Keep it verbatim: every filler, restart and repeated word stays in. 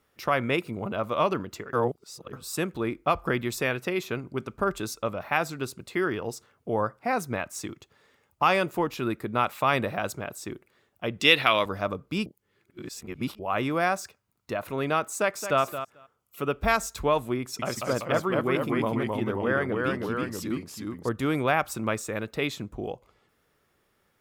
try making one of other materials. Simply upgrade your sanitation with the purchase of a hazardous materials or hazmat suit. I unfortunately could not find a hazmat suit. I did, however, have a beak. Why, you ask? Definitely not sex, sex stuff. stuff. For the past twelve weeks, I've spent every waking moment either wearing a bikini suit or doing laps in my sanitation pool.